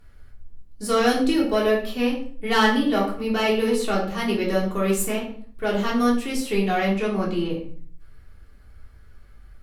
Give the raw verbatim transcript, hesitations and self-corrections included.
জয়ন্তী উপলক্ষে ৰাণী লক্ষ্মীবাঈলৈ শ্ৰদ্ধা নিবেদন কৰিছে প্ৰধানমন্ত্ৰী শ্ৰী নৰেন্দ্ৰ মোদীয়ে।